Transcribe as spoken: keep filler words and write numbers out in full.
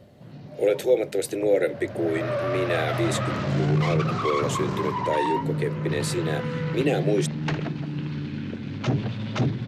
Olet huomattavasti nuorempi kuin minä, viisikymmentäluvun alkupuolella syntynyt tai Jukka Kemppinen sinä. Minä muistan.